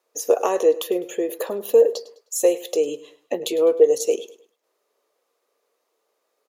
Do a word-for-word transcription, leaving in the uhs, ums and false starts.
were added to improve comfort, safety, and durability.